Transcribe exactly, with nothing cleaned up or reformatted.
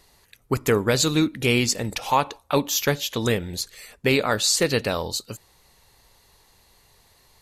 With their resolute gaze and taut, outstretched limbs, they are citadels of